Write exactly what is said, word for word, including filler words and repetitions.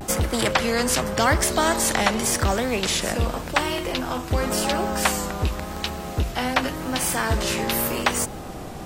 The appearance of dark spots and discoloration. So apply it in upward strokes and massage your face.